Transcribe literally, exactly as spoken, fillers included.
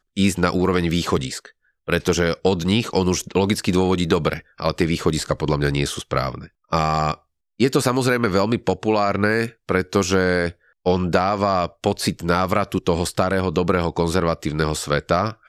ísť na úroveň východisk. Pretože od nich on už logicky dôvodí dobre, ale tie východiska podľa mňa nie sú správne. A je to samozrejme veľmi populárne, pretože on dáva pocit návratu toho starého, dobrého, konzervatívneho sveta